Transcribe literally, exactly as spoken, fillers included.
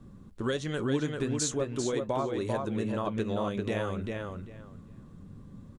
The regiment would have been swept away bodily had the men not been lying down.